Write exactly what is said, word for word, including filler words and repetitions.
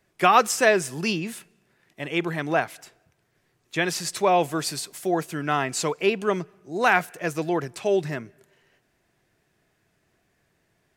God says, leave, and Abraham left. Genesis twelve, verses four through nine. So Abram left as the Lord had told him.